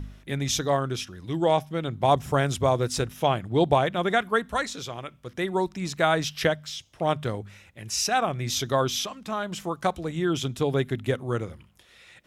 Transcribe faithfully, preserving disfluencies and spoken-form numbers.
in the cigar industry. Lou Rothman and Bob Franzbaugh that said, fine, we'll buy it. Now, they got great prices on it, but they wrote these guys checks pronto and sat on these cigars sometimes for a couple of years until they could get rid of them.